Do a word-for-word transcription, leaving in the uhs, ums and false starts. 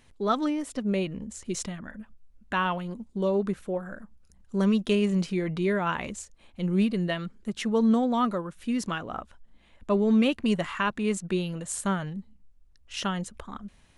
"Loveliest of maidens," he stammered, bowing low before her, "let me gaze into your dear eyes, and read in them that you will no longer refuse my love, but will make me the happiest being the sun shines upon."